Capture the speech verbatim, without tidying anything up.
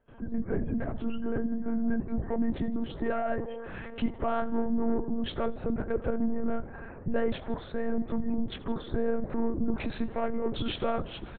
Desenvolvimentos principalmente industriais, que pagam no, no estado de Santa Catarina dez por cento, vinte por cento do que se paga em outros estados.